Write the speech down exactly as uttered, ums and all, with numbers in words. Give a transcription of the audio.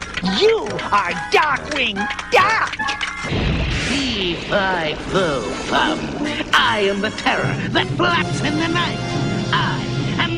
You are Darkwing Duck! Fee, fi, fo, fum. I am the terror that flaps in the night. I